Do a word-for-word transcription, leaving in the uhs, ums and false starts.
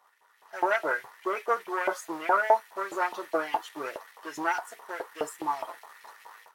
However, Draco Dwarf's narrow horizontal branch width does not support this model.